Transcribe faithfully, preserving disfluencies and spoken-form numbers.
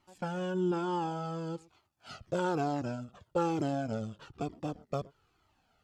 Fan love. Ba-da-da, ba-da-da, ba-ba-ba.